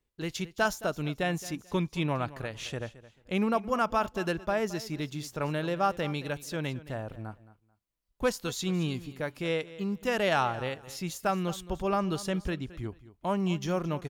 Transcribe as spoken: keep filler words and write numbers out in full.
Le città statunitensi continuano a crescere e in una buona parte del paese si registra un'elevata emigrazione interna. Questo significa che intere aree si stanno spopolando sempre di più, ogni giorno che